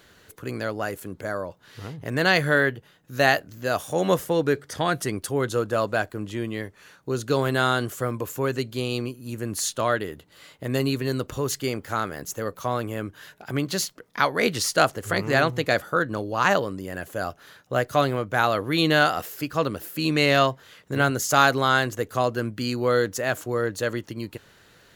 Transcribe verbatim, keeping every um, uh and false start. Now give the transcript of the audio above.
putting their life in peril. Right. And then I heard that the homophobic taunting towards Odell Beckham Junior was going on from before the game even started. And then even in the post-game comments, they were calling him, I mean, just outrageous stuff that, frankly, mm. I don't think I've heard in a while in the N F L. Like calling him a ballerina, a fe- called him a female. And then on the sidelines, they called him B words, F words, everything you can.